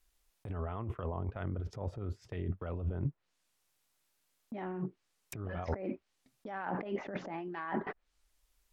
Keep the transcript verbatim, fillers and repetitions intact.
been around for a long time, but it's also stayed relevant. Yeah, throughout. That's great. Yeah, thanks for saying that.